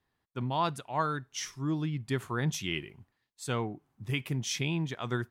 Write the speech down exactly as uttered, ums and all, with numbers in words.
the mods are truly differentiating. So they can change other